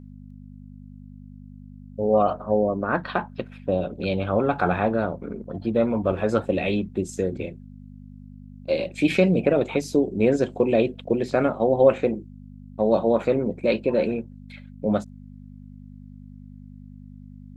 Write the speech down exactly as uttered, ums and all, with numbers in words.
هو هو معاك حق في، يعني هقول لك على حاجة دي دايما بلاحظها في العيد بالذات يعني. آه، في فيلم كده بتحسه بينزل كل عيد كل سنة، هو هو الفيلم، هو هو فيلم تلاقي كده ايه،